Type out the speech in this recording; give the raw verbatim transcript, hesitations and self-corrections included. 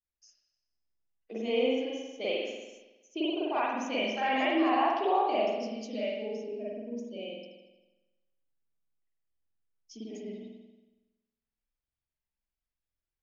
Vezes seis. Cinco e quatro por cento. Sai mais barato que o hotel se a gente tiver com cinquenta por cento. Tipo,